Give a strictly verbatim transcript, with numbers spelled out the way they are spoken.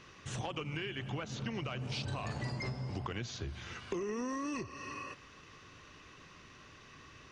Fredonner l'équation d'Einstein. Vous connaissez. Euh